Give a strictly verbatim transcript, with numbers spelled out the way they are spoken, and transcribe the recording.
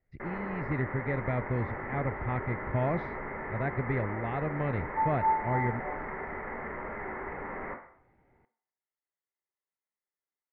It's easy to forget about those out-of-pocket costs. Now that could be a lot of money, but are your